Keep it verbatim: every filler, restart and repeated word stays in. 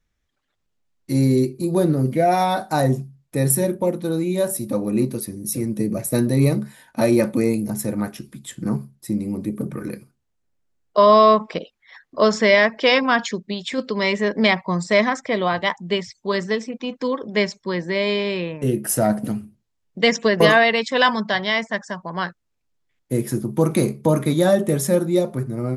Eh, y bueno, ya al tercer, cuarto día, si tu abuelito se siente bastante bien, ahí ya pueden hacer Machu Picchu, ¿no? Sin ningún tipo de problema. Ok. O sea que Machu Picchu, tú me dices, me aconsejas que lo haga después del City Tour, después de, Exacto. después de Por, haber hecho la montaña de Sacsayhuamán. exacto. ¿Por qué? Porque ya el tercer día, pues normalmente